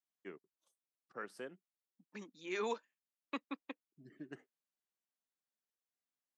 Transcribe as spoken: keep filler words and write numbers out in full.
You. Person. You?